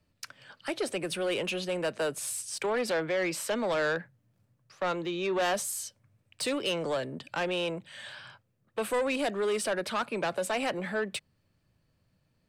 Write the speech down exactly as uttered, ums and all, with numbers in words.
I just think it's really interesting that the stories are very similar from the U S to England. I mean, before we had really started talking about this, I hadn't heard